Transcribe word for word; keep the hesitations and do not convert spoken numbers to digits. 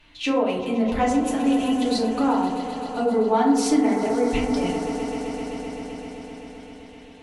Joy in the presence of the angels of God over one sinner that repenteth.